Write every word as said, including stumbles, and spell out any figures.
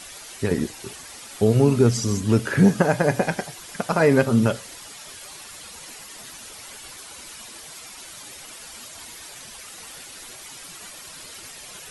Ya, omurgasızlık. Aynı anda.